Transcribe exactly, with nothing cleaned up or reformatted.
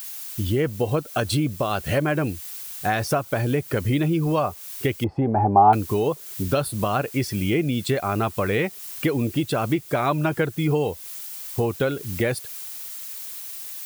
ये बहुत अजीब बात है मैडम। ऐसा पहले कभी नहीं हुआ कि किसी मेहमान को दस बार इसलिए नीचे आना पड़े कि उनकी चाबी काम न करती हो। Hotel guest